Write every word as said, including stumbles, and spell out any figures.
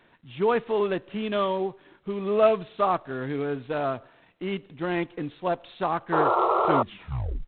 joyful Latino who loves soccer, who has uh, eat, drank, and slept soccer food.